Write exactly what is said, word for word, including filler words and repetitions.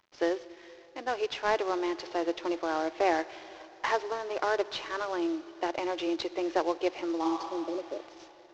and though he tried to romanticize a twenty-four hour affair, has learned the art of channeling that energy into things that will give him long-term benefits.